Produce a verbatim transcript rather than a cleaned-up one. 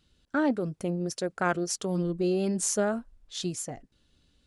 "I don't think Mister Cardlestone will be in, sir," she said.